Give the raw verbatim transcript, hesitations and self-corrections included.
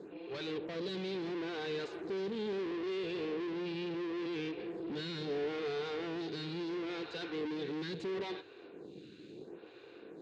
والقلم وما يسطرون ما أنت بنعمة ربك